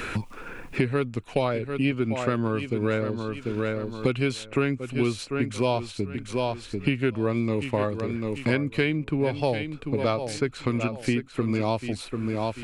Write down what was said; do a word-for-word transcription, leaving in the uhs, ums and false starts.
He heard the quiet, heard even the quiet, tremor of the rails, of the rails, but his strength but his was strength exhausted. Was exhausted. He could run no farther, run no farther, and came to a halt about six hundred feet from the offals. From the offals.